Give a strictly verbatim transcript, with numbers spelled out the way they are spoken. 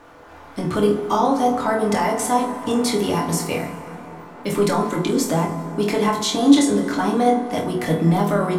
and putting all that carbon dioxide into the atmosphere. If we don't reduce that, we could have changes in the climate that we could never reverse.